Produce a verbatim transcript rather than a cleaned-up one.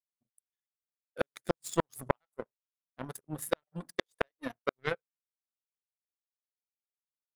Aqueles sons de barro. É uma uma cidade muito castanha, estás a ver?